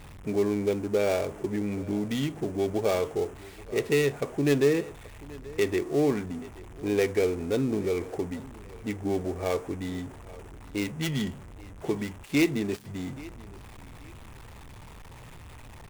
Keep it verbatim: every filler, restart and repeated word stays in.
ngol ganduɗa ko ɓimmum duuɗi ko goobu haako ete hakkunde nde ede oldi leggal nandugal koɓi ɗi goobu haako ɗi e ɗiɗi koɓi keeɗi lesɗi